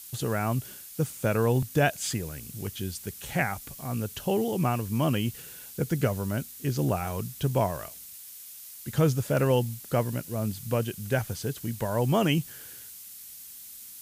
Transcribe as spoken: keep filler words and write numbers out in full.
around the federal debt ceiling, which is the cap on the total amount of money that the government is allowed to borrow. Because the federal government runs budget deficits, we borrow money